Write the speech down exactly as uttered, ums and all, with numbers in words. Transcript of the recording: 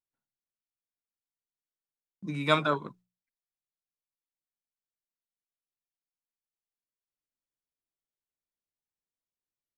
دي جامدة أوي.